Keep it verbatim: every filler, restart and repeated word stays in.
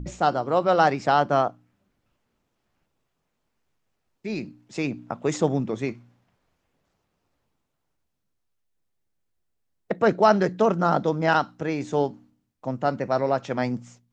è stata proprio la risata. Sì, sì, a questo punto sì. E poi quando è tornato mi ha preso con tante parolacce, ma in-